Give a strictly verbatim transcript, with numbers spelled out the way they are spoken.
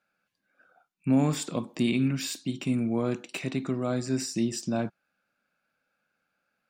Most of the English-speaking world categorizes these libraries